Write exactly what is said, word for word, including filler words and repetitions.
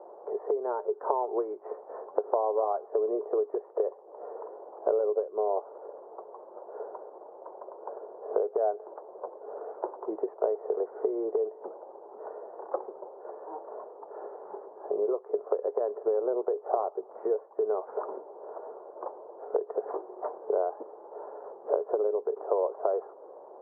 You can see now it can't reach the far right, so we need to adjust it a little bit more. So again, you just basically feed in, and you're looking for it again to be a little bit tight, but just enough for it to, there, so it's a little bit taut. So